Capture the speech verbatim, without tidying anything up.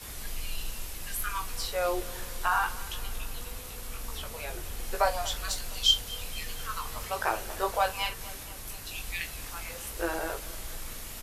zastanowić się, a czynnikami, które potrzebujemy. Dbanie o żywność również produktów lokalnych. Dokładnie.